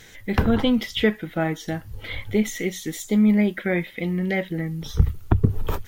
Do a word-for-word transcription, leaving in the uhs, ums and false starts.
According to TripAdvisor, this is to stimulate growth in the Netherlands.